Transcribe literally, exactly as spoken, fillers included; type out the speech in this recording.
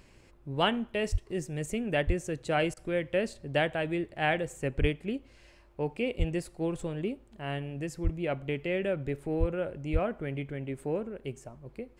One test is missing, that is a chi-square test, that I will add separately, okay, in this course only, and this would be updated before the year twenty twenty-four exam. Okay,